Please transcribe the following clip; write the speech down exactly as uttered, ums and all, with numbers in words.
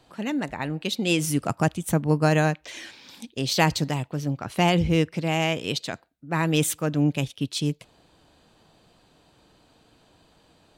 Ha nem megállunk, és nézzük a katicabogarat, és rácsodálkozunk a felhőkre, és csak bámészkodunk egy kicsit.